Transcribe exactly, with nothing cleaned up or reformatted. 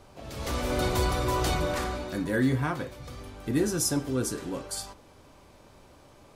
And there you have it. It is as simple as it looks.